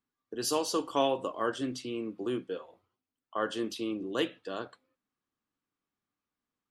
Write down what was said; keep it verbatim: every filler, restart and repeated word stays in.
It is also called the Argentine bluebill, Argentine lake duck,